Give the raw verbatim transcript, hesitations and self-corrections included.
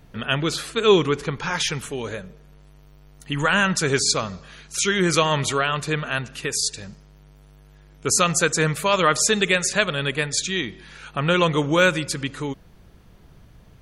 and was filled with compassion for him. He ran to his son, threw his arms around him, and kissed him. The son said to him, "Father, I've sinned against heaven and against you. I'm no longer worthy to be called